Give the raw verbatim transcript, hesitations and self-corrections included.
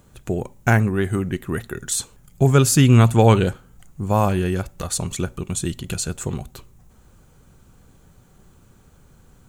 på Angry Hoodic Records. Och välsignat vare varje hjärta som släpper musik i kassettformat.